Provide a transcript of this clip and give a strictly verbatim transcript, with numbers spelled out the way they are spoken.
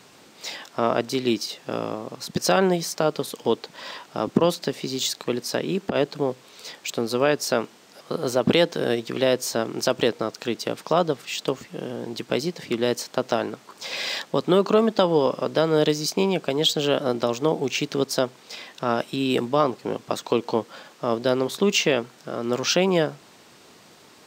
отделить специальный статус от просто физического лица, и поэтому, что называется, запрет является запрет на открытие вкладов, счетов, депозитов является тотальным. Вот. Ну и кроме того, данное разъяснение, конечно же, должно учитываться и банками, поскольку в данном случае нарушение